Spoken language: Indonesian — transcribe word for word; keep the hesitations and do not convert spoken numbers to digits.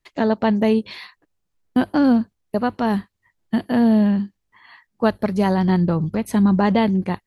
Kalau pantai, heeh, gak apa-apa. Heeh. Kuat perjalanan dompet sama badan, Kak.